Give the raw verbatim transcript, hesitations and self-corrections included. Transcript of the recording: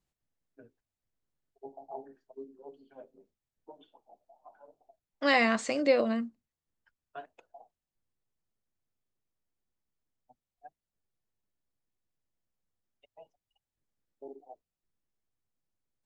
É, acendeu, né?